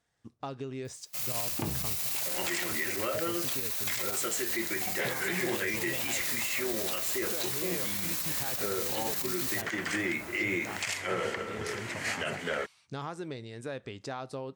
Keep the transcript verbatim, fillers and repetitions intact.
ugliest dog content. Les gens viennent voir, euh, ça s'est fait petit à petit, on a eu des discussions assez approfondies euh, entre le P T B et euh, la, la。然后他是每年在北加州